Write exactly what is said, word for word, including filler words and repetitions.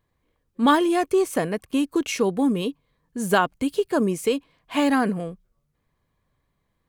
مالیاتی صنعت کے کچھ شعبوں میں ضابطے کی کمی سے حیران ہوں۔